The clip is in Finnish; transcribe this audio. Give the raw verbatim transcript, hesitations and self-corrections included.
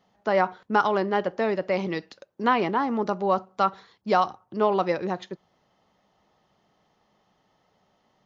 ja mä olen näitä töitä tehnyt näin ja näin monta vuotta, ja nolla yhdeksänkymmentä